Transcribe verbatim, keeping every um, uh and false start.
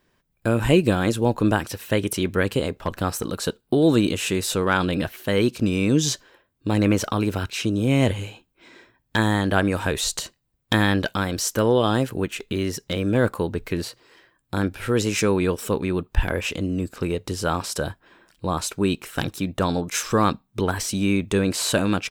Oh hey guys, welcome back to Fake It Till You Break It, a podcast that looks at all the issues surrounding a fake news. My name is Oliver Cinieri, and I'm your host. And I'm still alive, which is a miracle because I'm pretty sure we all thought we would perish in nuclear disaster last week. Thank you, Donald Trump. Bless you, doing so much